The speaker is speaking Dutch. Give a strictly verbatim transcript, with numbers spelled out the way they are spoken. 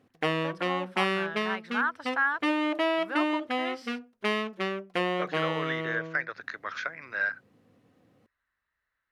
Controle van Rijkswaterstaat. Welkom, Chris. Dankjewel, Olie. Fijn dat ik er mag zijn.